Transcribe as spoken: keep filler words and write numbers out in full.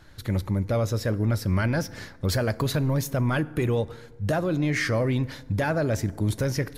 que nos comentabas hace algunas semanas. O sea, la cosa no está mal, pero dado el nearshoring, dada la circunstancia